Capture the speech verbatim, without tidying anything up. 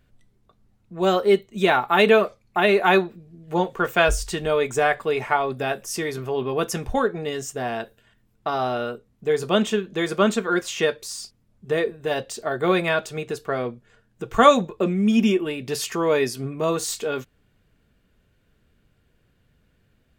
Well, it yeah, I don't I I won't profess to know exactly how that series unfolded, but what's important is that uh, there's a bunch of there's a bunch of Earth ships that that are going out to meet this probe. The probe immediately destroys most of